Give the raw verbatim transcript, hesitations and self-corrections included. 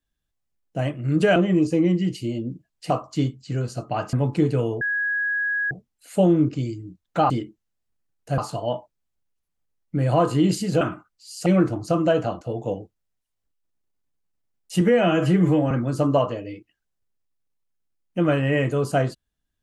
第五章呢段聖經之前十節至到十八節，我叫做封建交接探索。未開始思想，請我哋同心低頭禱告。賜俾人嘅天父，我哋滿心多謝你，因為你嚟到世